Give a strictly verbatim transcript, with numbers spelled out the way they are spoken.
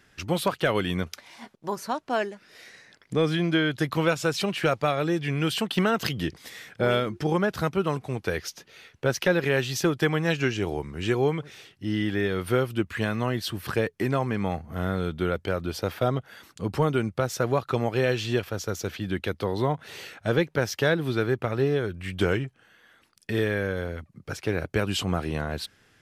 Bonsoir Caroline. Bonsoir Paul. Dans une de tes conversations, tu as parlé d'une notion qui m'a intrigué. Euh, oui. Pour remettre un peu dans le contexte, Pascal réagissait au témoignage de Jérôme. Jérôme, il est veuf depuis un an, il souffrait énormément hein, de la perte de sa femme, au point de ne pas savoir comment réagir face à sa fille de quatorze ans. Avec Pascal, vous avez parlé du deuil. Et euh, Pascal a perdu son mari. Hein. Elle